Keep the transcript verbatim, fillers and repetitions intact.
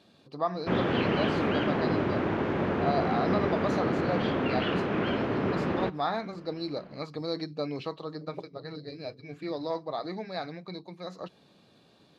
كنت باعمل interview للناس لمّا كان ال آآ أنا لمّا باسأل أسئلة ش يعني مثلًا الناس اللي باقعد معاها ناس جميلة، ناس جميلة جدًا وشاطرة جدًا في المجال اللي جايين يقدّموا فيه والله أكبر عليهم، يعني ممكن يكون في ناس أش